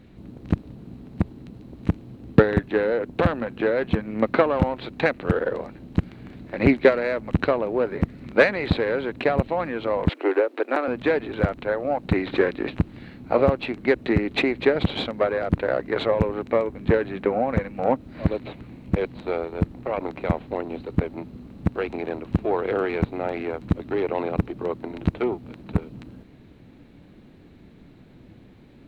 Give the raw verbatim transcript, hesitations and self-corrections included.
Judge, permanent judge, and McCullough wants a temporary one. And he's got to have McCullough with him. Then he says that California's all screwed up, but none of the judges out there want these judges. I thought you could get the Chief Justice, somebody out there. I guess all those Republican judges don't want anymore. Well, it's, it's uh, the problem in California is that they've been breaking it into four areas, and I uh, agree it only ought to be broken into two. But uh,